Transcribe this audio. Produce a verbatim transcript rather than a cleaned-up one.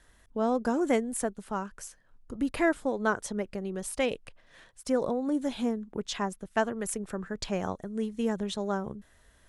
"Well, go then," said the fox, "but be careful not to make any mistake. Steal only the hen which has the feather missing from her tail, and leave the others alone."